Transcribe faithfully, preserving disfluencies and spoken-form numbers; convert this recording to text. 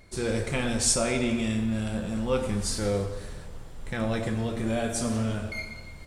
Uh, kind of sighting and, uh, and looking, so kind of liking the look of that, so I'm going to